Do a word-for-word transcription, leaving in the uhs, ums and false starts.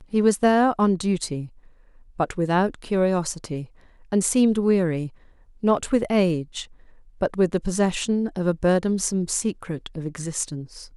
He was there on duty, but without curiosity, and seemed weary, not with age, but with the possession of a burdensome secret of existence.